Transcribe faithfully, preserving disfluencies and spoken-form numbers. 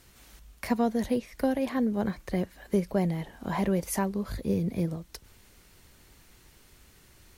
Cafodd y rheithgor ei hanfon adref ddydd Gwener oherwydd salwch un aelod.